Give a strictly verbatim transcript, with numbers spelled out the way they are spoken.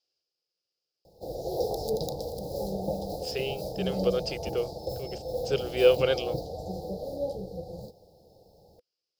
Sí, tiene un botón chiquitito, como que se le olvidó ponerlo.